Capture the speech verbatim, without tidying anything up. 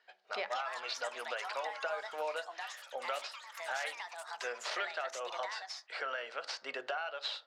Nou, ja. Waarom is Nabil B. kroongetuige geworden? Omdat hij de vluchtauto had geleverd die de daders